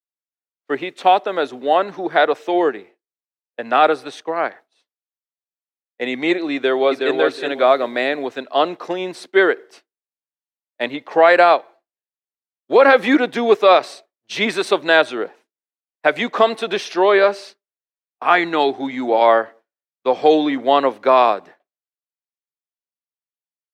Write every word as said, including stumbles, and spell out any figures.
For he taught them as one who had authority, and not as the scribes. And immediately there was there in their was synagogue a man with an unclean spirit, and he cried out, "What have you to do with us, Jesus of Nazareth? Have you come to destroy us? I know who you are, the Holy One of God."